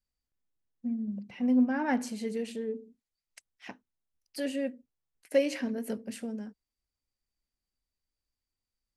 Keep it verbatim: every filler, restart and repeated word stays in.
嗯，他那个妈妈其实就是，还就是非常的怎么说呢？